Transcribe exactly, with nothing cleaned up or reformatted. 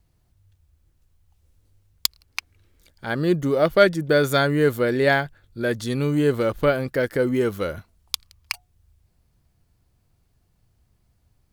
Amiɖu eƒe dzigbezã wuievelia le dzinu wuieve ƒe ŋkeke wuieve.